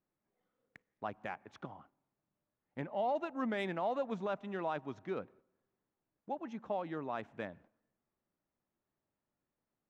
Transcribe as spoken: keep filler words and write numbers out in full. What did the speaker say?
Like that. It's gone. And all that remained and all that was left in your life was good. What would you call your life then?